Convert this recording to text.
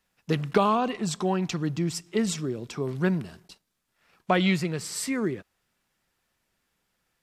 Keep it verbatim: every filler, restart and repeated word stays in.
that God is going to reduce Israel to a remnant by using Assyria